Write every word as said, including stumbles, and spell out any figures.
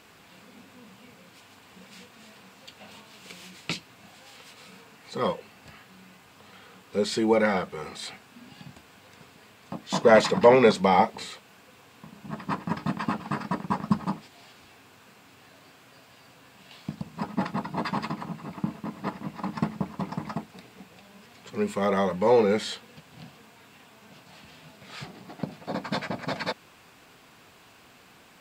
So, let's see what happens. Scratch the bonus box. twenty-five dollar bonus.